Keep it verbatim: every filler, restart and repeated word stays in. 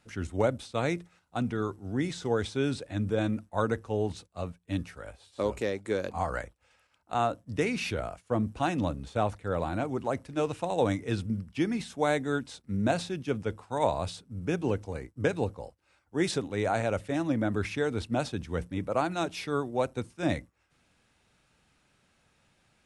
Scripture's website under resources and then articles of interest. So, okay, good. All right. Uh, Daisha from Pineland, South Carolina, would like to know the following. Is Jimmy Swaggart's message of the cross biblically biblical? Recently, I had a family member share this message with me, but I'm not sure what to think.